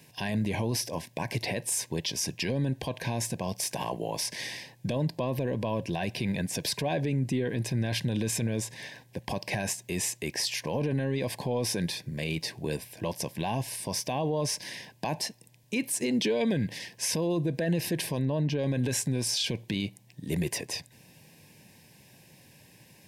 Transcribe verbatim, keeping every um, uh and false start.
I'm the host of Bucketheads, which is a German podcast about Star Wars. Don't bother about liking and subscribing, dear international listeners. The podcast is extraordinary, of course, and made with lots of love for Star Wars, but it's in German, so the benefit for non-German listeners should be limited.